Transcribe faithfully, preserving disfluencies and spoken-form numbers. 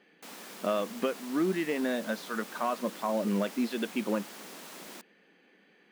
uh, but rooted in a, a sort of cosmopolitan, like these are the people in